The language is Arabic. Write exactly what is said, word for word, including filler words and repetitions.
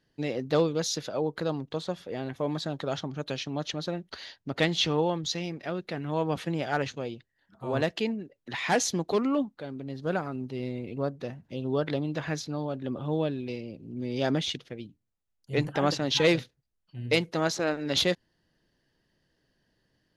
الدوري بس في اول كده منتصف، يعني فهو مثلا كده عشر ماتشات عشرين ماتش مثلا، ما كانش هو مساهم قوي، كان هو رافينيا اعلى شويه. اه. ولكن الحسم كله كان بالنسبه له عند الواد ده، الواد لامين ده، حاسس ان هو اللي هو اللي يمشي الفريق. انت انت عندك مثلا حق. شايف، مم. انت مثلا شايف